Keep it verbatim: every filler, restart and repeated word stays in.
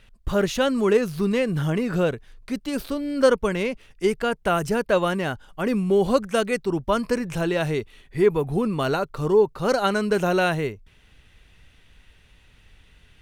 फरशांमुळे जुने न्हाणीघर किती सुंदरपणे एका ताज्यातवान्या आणि मोहक जागेत रूपांतरित झाले आहे हे बघून मला खरोखर आनंद झाला आहे.